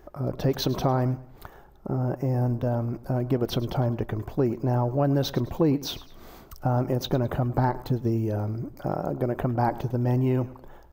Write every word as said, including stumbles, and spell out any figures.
uh, take some time uh, and um, uh, give it some time to complete. Now, when this completes, um, it's going to come back to the um, uh, going to come back to the menu.